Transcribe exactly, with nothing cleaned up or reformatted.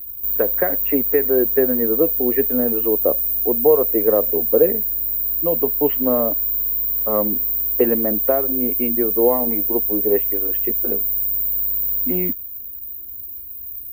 така, че и те да, те да ни дадат положителен резултат. Отборът игра добре, но допусна ам, елементарни индивидуални групови грешки в защита и